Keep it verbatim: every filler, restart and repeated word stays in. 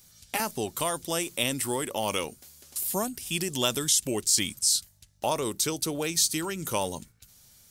Apple CarPlay Android Auto, front heated leather sports seats, auto tilt-away steering column,